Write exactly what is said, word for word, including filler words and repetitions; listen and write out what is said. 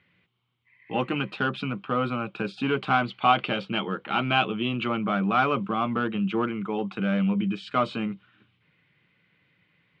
Welcome to Terps and the Pros on the Testudo Times Podcast Network. I'm Matt Levine, joined by Lila Bromberg and Jordan Gold today, and we'll be discussing